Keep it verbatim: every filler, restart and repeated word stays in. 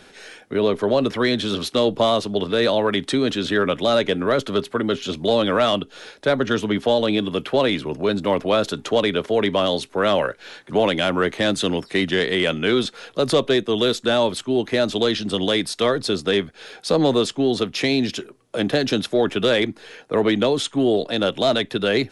We look for one to three inches of snow possible today, already two inches here in Atlantic, and the rest of it's pretty much just blowing around. Temperatures will be falling into the twenties with winds northwest at twenty to forty miles per hour. Good morning, I'm Rick Hansen with K J A N News. Let's update the list now of school cancellations and late starts as they've some of the schools have changed intentions for today. There will be no school in Atlantic today.